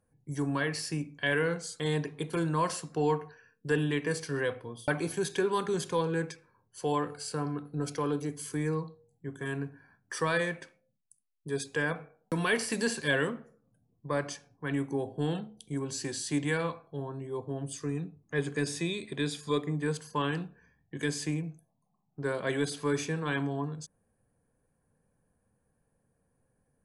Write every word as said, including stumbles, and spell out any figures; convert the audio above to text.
You might see errors and it will not support the latest repos. But if you still want to install it for some nostalgic feel, you can try it. Just tap. You might see this error, but when you go home, you will see Cydia on your home screen. As you can see, it is working just fine. You can see the iOS version I am on.